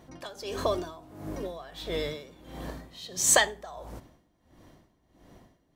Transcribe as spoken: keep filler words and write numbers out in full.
到最后呢，我是是三刀。